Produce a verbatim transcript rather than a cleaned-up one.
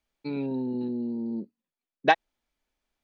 อืม ได้